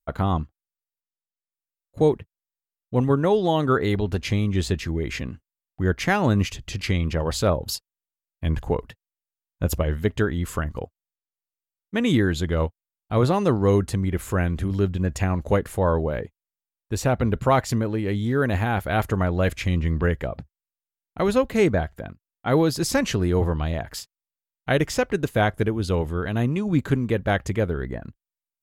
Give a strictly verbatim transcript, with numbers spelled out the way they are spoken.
dot com. Quote, when we're no longer able to change a situation, we are challenged to change ourselves. End quote. That's by Viktor E. Frankl. Many years ago, I was on the road to meet a friend who lived in a town quite far away. This happened approximately a year and a half after my life-changing breakup. I was okay back then. I was essentially over my ex. I had accepted the fact that it was over, and I knew we couldn't get back together again.